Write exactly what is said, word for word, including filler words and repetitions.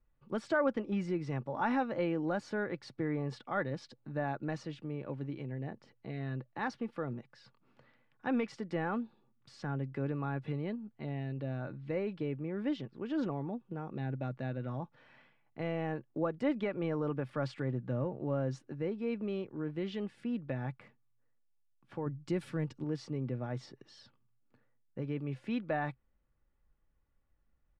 Let's start with an easy example. I have a lesser experienced artist that messaged me over the internet and asked me for a mix. I mixed it down, sounded good in my opinion, and uh, they gave me revisions, which is normal, not mad about that at all. And what did get me a little bit frustrated though was they gave me revision feedback for different listening devices. They gave me feedback